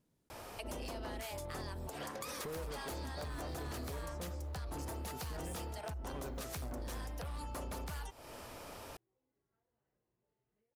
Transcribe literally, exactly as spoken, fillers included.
Puede representar más de diversas instituciones o de personas.